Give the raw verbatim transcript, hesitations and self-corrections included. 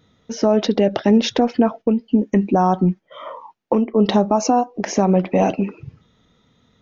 sollte der Brennstoff nach unten entladen und unter Wasser gesammelt werden.